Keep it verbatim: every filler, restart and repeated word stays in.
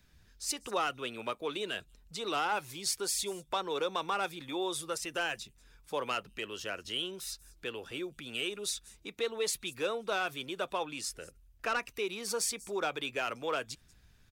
Situado em uma colina, de lá avista-se um panorama maravilhoso da cidade, formado pelos jardins, pelo rio Pinheiros e pelo espigão da Avenida Paulista. Caracteriza-se por abrigar moradias